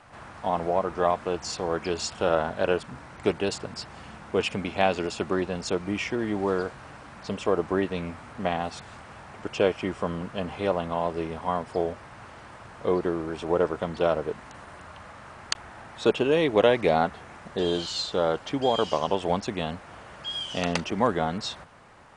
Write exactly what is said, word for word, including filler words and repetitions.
on water droplets or just uh, at a good distance, which can be hazardous to breathe in. So be sure you wear some sort of breathing mask to protect you from inhaling all the harmful odors or whatever comes out of it. So today what I got is uh, two water bottles once again and two more guns.